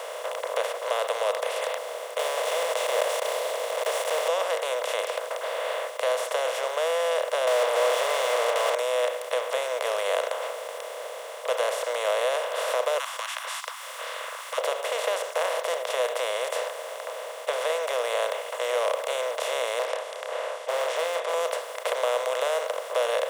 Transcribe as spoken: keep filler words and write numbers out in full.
معلومات بگیریم. انجیل چی است؟ اصطلاح انجیل که از ترجمه واژه یونانی اوونگلیون به دست می آید خبر خوش است. و تا پیش از عهد جدید اوونگلیون یا انجیل واژه‌ای بود که معمولاً برای